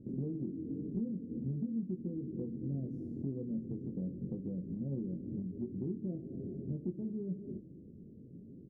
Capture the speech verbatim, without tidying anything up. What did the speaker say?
Ir nežiūrint į tai, kad mes siūlome šitą tokią naują veiklą, mes taipogi